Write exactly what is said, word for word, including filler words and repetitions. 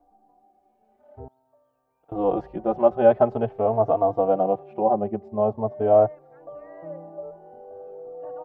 Also es gibt, das Material kannst du nicht für irgendwas anderes verwenden, aber für Strohhalme gibt es neues Material.